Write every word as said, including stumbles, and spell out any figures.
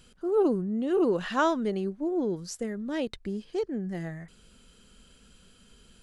Who knew how many wolves there might be hidden there?